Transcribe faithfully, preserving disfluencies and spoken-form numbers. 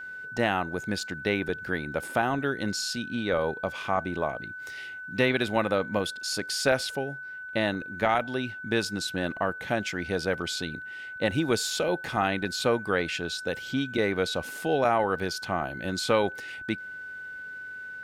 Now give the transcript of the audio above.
down with Mister David Green, the founder and C E O of Hobby Lobby. David is one of the most successful and godly businessmen our country has ever seen. And he was so kind and so gracious that he gave us a full hour of his time. And so, because